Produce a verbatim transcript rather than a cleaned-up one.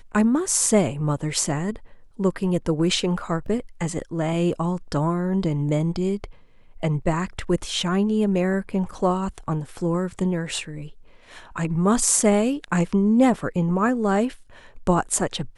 "I must say," Mother said, looking at the wishing carpet as it lay all darned and mended and backed with shiny American cloth on the floor of the nursery, "I must say I've never in my life bought such a